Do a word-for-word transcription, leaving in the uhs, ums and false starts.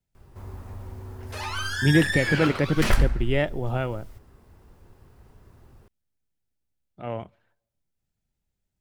مين الكاتبة اللي كتبت كبرياء وهوى؟ اه.